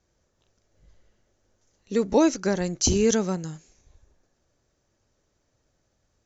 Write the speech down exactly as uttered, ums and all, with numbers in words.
любовь гарантирована